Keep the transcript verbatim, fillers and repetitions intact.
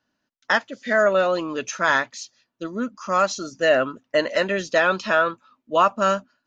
After paralleling the tracks, the route crosses them and enters downtown Wappa